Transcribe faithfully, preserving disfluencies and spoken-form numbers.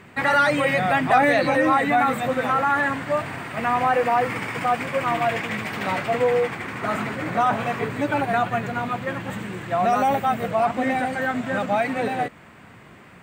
अगर आई एक घंटा पहले भाई ना उसको बिठाना है हमको, ना हमारे भाई पिताजी को, ना हमारे पर वो पंचनामा किया ना कुछ नहीं किया, लड़का के बाप ने भाई ने